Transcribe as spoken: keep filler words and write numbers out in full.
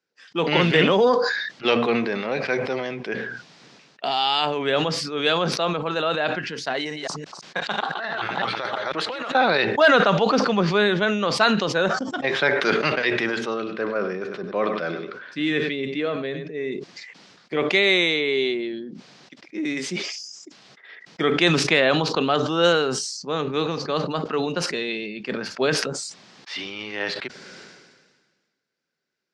Lo uh-huh. condenó. Lo condenó, exactamente. Ah, hubiéramos, hubiéramos estado mejor del lado de Aperture Science. Pues, bueno, sabe? bueno, tampoco es como si fueran unos santos, ¿eh? Exacto, ahí tienes todo el tema de este Portal. Sí, definitivamente. Creo que... Sí. Creo que nos quedamos con más dudas, bueno, creo que nos quedamos con más preguntas que, que respuestas. Sí, es que...